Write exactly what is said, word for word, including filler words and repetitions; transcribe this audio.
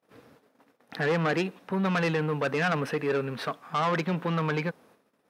அதே மாதிரி பூந்தமல்லியிலேருந்தும் பார்த்தீங்கன்னா நம்ம சைடு இருபது நிமிஷம், ஆவடிக்கும் பூந்தமல்லிக்கும்